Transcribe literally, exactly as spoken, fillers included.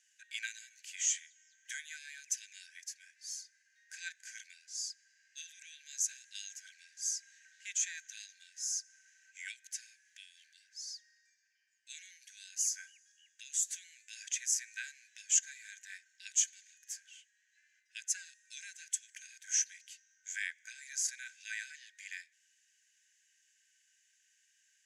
İnanan kişi dünyaya tamah etmez. Kalp kırmaz. Olur olmaza aldırmaz. Hiçe dalmaz. Yokta boğulmaz. Onun duası dostun bahçesinden başka yerde açmamaktır. Hatta orada toprağa düşmek ve gayrısını hayal bile